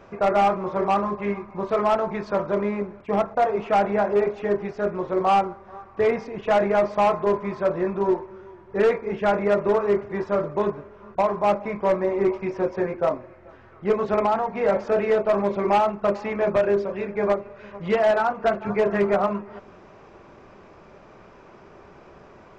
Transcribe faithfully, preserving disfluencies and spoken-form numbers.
तादाद मुसलमानों की मुसलमानों की सरजमीन चौहत्तर इशारिया एक छह फीसद मुसलमान, तेईस इशारिया सात दो फीसद हिंदू, एक इशारिया दो एक फीसद बुद्ध और बाकी कौमें एक फीसद से भी कम। ये मुसलमानों की अक्सरियत और मुसलमान तकसीम बर्रे सगीर के वक्त ये ऐलान कर चुके थे कि हम